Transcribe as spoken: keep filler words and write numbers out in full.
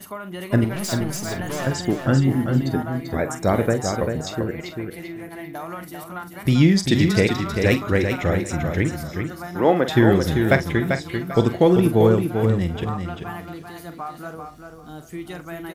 This will only by its database of materials. Be used to detect date rate traits in drinks, raw materials in factory, or the quality of oil in an engine.